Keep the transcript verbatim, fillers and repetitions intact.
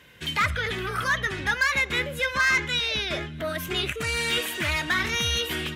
Татко з виходом до мене танцювати. Посміхнись, не барись,